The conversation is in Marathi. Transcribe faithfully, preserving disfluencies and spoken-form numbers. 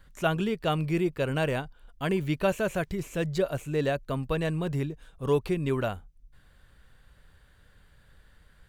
चांगली कामगिरी करणाऱ्या आणि विकासासाठी सज्ज असलेल्या कंपन्यांमधील रोखे निवडा.